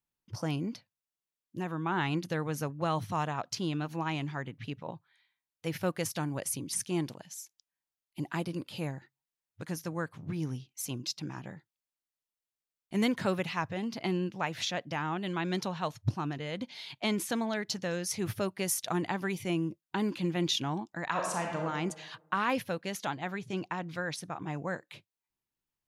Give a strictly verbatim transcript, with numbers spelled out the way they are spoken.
planed. Never mind, there was a well-thought-out team of lion-hearted people. They focused on what seemed scandalous. And I didn't care, because the work really seemed to matter. And then COVID happened, and life shut down, and my mental health plummeted. And similar to those who focused on everything unconventional or outside the lines, I focused on everything adverse about my work.